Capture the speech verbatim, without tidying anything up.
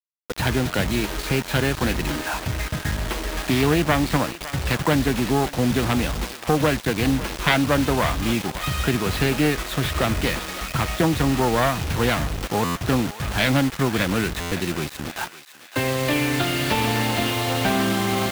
자경까지 세 차례 보내드립니다. 비오에이 방송은 객관적이고 공정하며 포괄적인 한반도와 미국 그리고 세계 소식과 함께 각종 정보와 교양, 보도 등 다양한 프로그램을 전해드리고 있습니다.